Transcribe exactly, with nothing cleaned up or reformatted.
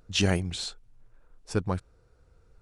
James, said my